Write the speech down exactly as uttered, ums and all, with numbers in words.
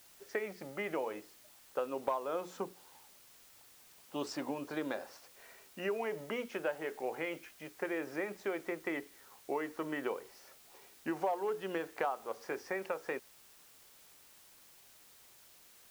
seis bilhões, está no balanço do segundo trimestre. E um EBITDA recorrente de trezentos e oitenta e oito milhões. E o valor de mercado a sessenta centavos